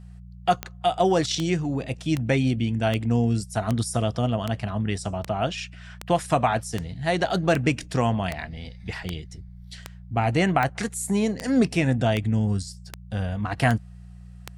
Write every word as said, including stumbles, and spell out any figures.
أك... أول شيء هو أكيد بيي being diagnosed صار عنده السرطان لما أنا كان عمري سبعة عشر، توفى بعد سنة. هيدا أكبر big trauma يعني بحياتي. بعدين بعد ثلاث سنين أمي كانت diagnosed مع كانسر